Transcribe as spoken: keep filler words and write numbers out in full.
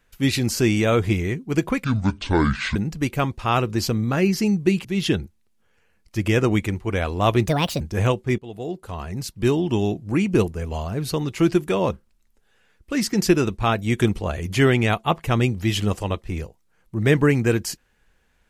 Vision C E O here with a quick invitation to become part of this amazing big vision. Together we can put our love into action to help people of all kinds build or rebuild their lives on the truth of God. Please consider the part you can play during our upcoming Vision-a-thon appeal, remembering that it's